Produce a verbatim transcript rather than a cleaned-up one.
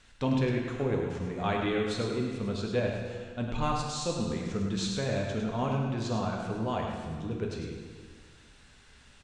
Dante recoiled from the idea of so infamous a death, and passed suddenly from despair to an ardent desire for life and liberty.